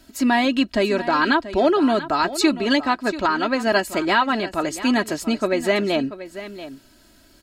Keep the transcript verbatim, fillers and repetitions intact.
Egipta i Jordana ponovno odbacio bile kakve planove za raseljavanje Palestinaca s njihove zemlje.